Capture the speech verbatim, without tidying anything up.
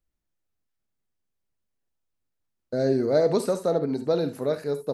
ايوه. أيوة، بص يا اسطى، انا بالنسبه لي الفراخ يا اسطى